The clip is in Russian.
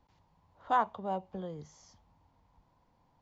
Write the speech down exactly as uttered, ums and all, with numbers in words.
fuck where please